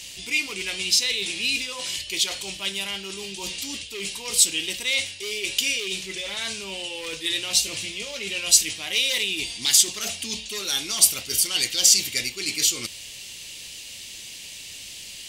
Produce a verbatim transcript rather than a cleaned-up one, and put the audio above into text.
Il primo di una miniserie di video che ci accompagneranno lungo tutto il corso delle tre e che includeranno delle nostre opinioni, dei nostri pareri, ma soprattutto la nostra personale classifica di quelli che sono